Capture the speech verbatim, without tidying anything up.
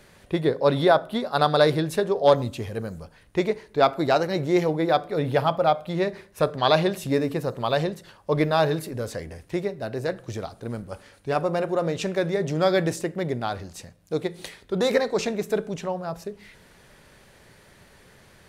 ठीक है, और ये आपकी अनामलाई हिल्स है जो और नीचे है, रिमेंबर, ठीक है। तो आपको याद रखना ये हो गई आपकी, और यहाँ पर आपकी है सतमाला हिल्स, ये देखिए सतमाला हिल्स, और गिरनार हिल्स इधर साइड है, ठीक है, that is eight Gujarat, remember. तो यहाँ पर मैंने पूरा मेंशन कर दिया, जूनागढ़ डिस्ट्रिक्ट में गिरनार हिल्स है, ओके। तो देख रहे हैं क्वेश्चन किस तरह पूछ रहा हूँ मैं आपसे।